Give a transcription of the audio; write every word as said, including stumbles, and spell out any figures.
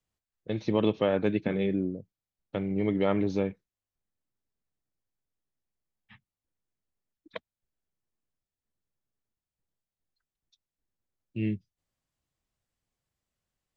انتي برضو في اعدادي كان ايه ال... كان يومك بيعمل ازاي؟ امم.